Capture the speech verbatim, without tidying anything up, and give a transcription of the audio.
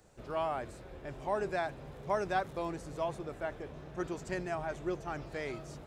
drives. And part of that, part of that bonus is also the fact that Pro Tools ten now has real-time fades.